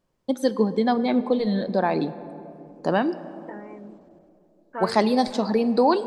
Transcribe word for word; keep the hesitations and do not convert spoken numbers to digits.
نبذل جهدنا ونعمل كل اللي نقدر عليه. تمام. تمام. طيب. وخلينا الشهرين دول